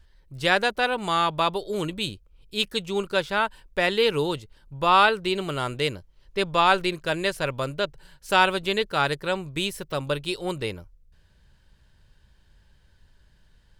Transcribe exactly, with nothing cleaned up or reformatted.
जैदातर मां-बब्ब हून बी इक जून कशा पैह्‌ले रोज बाल दिन मनांदे न, ते बाल दिन कन्नै सरबंधत सार्वजनक कार्यक्रम बीह् सितंबर गी होंदे न।